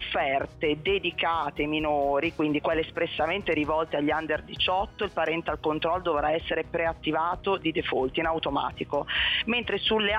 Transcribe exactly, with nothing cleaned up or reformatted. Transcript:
offerte dedicate ai minori, quindi quelle espressamente rivolte agli under diciotto, il parental control dovrà essere preattivato di default in automatico, mentre sulle